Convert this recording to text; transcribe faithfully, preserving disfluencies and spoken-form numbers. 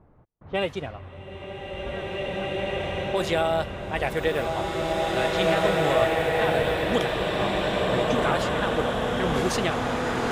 现在几点了？后期啊，俺家小姐姐了啊。呃，今天中午看了木展啊，就打了去看木展，就是没有时间了。